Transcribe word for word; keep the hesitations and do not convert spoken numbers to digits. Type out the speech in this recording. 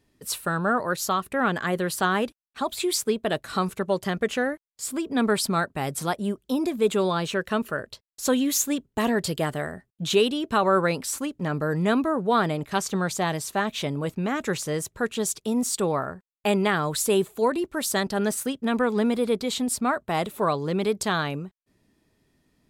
It's firmer or softer on either side, helps you sleep at a comfortable temperature. Sleep Number smart beds let you individualize your comfort, so you sleep better together. J D Power ranks Sleep Number number one in customer satisfaction with mattresses purchased in-store. And now save forty percent on the Sleep Number limited edition smart bed for a limited time.